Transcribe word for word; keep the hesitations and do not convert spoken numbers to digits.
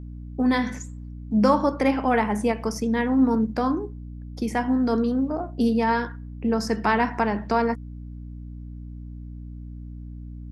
unas dos o tres horas así a cocinar un montón, quizás un domingo, y ya lo separas para toda la